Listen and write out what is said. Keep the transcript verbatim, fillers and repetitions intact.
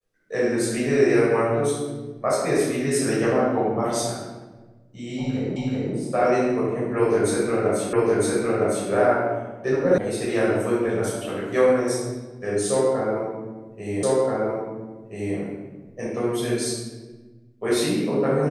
El desfile de Día de Muertos, más que desfile, se le llama comparsa Ok, y ok. salen, por ejemplo, del centro de la ciudad, del centro de la ciudad, de lugares, ahí sería la Fuente de las Ocho Regiones, del Zócalo, eh, Zócalo, eh, entonces, pues sí, o también